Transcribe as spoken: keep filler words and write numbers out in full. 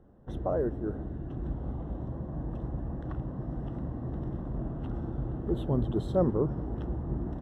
expired here. This one's December.